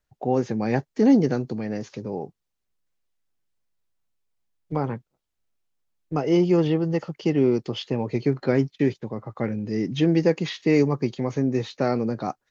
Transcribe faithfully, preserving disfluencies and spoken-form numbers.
こうですね。まあやってないんでなんとも言えないですけど、まあなんか、まあ営業自分でかけるとしても結局外注費とかかかるんで、準備だけしてうまくいきませんでしたのなんか、